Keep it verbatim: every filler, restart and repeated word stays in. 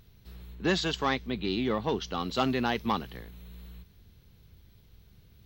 This is Frank McGee, your host on Sunday Night Monitor.